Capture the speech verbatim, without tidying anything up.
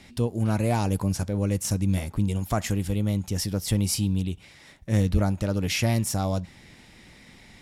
una reale consapevolezza di me, quindi non faccio riferimenti a situazioni simili eh, durante l'adolescenza o a